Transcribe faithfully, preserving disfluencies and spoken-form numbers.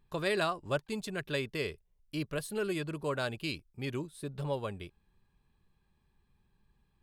ఒకవేళ వర్తించినట్లయితే, ఈ ప్రశ్నలు ఎదుర్కోడానికి మీరు సిద్ధమవ్వండి.